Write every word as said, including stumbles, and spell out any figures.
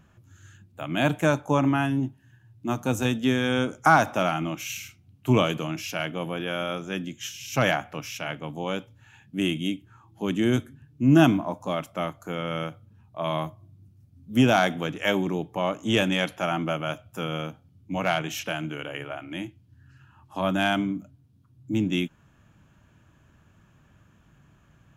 De a Merkel kormánynak az egy általános tulajdonsága, vagy az egyik sajátossága volt végig, hogy ők nem akartak a világ vagy Európa ilyen értelembe vett morális rendőrei lenni, hanem mindig